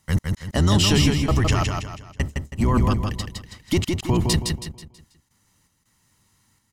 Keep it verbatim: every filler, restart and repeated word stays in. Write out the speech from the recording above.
and, and, and they'll show you cover job at your budget. Get, get quoted.